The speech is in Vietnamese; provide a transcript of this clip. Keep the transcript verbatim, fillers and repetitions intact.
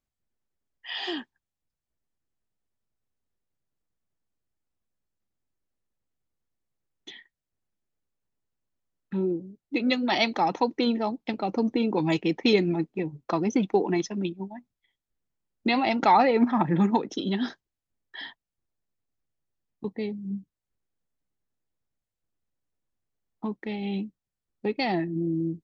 Ừ, nhưng nhưng mà em có thông tin không? Em có thông tin của mấy cái thuyền mà kiểu có cái dịch vụ này cho mình không ấy? Nếu mà em có thì em hỏi luôn hộ chị nhá. Ok, ok. Với cả